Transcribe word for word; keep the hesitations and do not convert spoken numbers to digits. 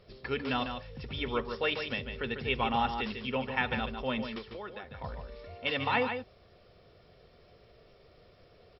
good enough to be a replacement for the Tavon Austin if you don't have enough coins to afford that card. And in my